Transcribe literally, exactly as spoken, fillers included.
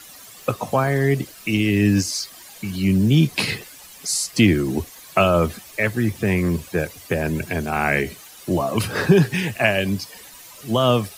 acquired is a unique stew of everything that Ben and I love and love